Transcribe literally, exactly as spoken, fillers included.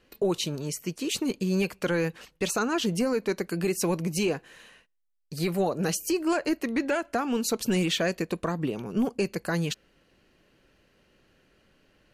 очень неэстетичны, и некоторые персонажи делают это, как говорится, вот где его настигла эта беда, там он, собственно, и решает эту проблему. Ну, это, конечно...